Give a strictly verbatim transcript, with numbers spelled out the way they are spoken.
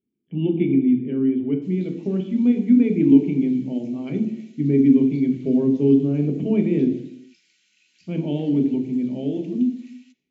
looking in these areas with me. And of course, you may you may be looking in all nine. You may be looking in four of those nine. The point is, I'm always looking in all of them.